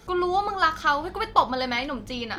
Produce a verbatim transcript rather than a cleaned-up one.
กูรู้ว่ามึงรักเขาให้กูไปตบมันเลยไหมหนุ่มจีนอะ